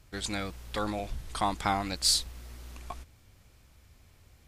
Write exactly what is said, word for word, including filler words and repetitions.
There's no thermal compound that's